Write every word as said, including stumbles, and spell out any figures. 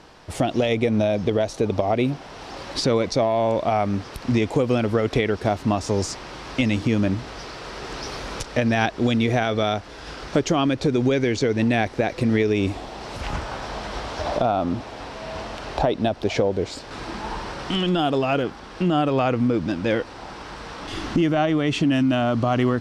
front leg and the, the rest of the body. So it's all um, the equivalent of rotator cuff muscles in a human. And that when you have a, a trauma to the withers or the neck, that can really um, tighten up the shoulders. Not a lot of, not a lot of movement there. The evaluation and the bodywork